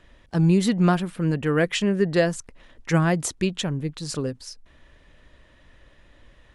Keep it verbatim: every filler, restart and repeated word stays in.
A muted mutter from the direction of the desk dried speech on Victor's lips.